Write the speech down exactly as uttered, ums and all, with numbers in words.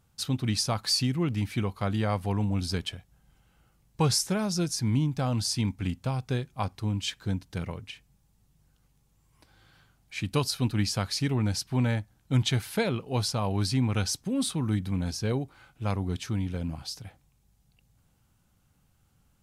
Sfântul Isaac Sirul din Filocalia, volumul zece. Păstrează-ți mintea în simplitate atunci când te rogi. Și tot Sfântul Isaac Sirul ne spune în ce fel o să auzim răspunsul lui Dumnezeu la rugăciunile noastre.